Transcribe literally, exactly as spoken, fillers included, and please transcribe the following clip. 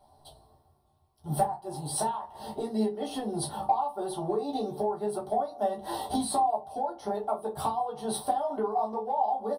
In fact, as he sat in the admissions office waiting for his appointment, he saw a portrait of the college's founder on the wall with